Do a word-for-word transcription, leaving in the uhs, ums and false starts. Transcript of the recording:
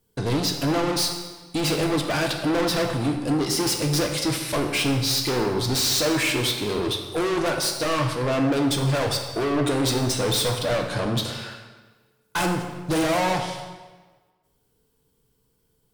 these, and no one's, you think everyone's bad, and no one's helping you, and it's these executive function skills, the social skills, all that stuff around mental health, all goes into those soft outcomes, and they are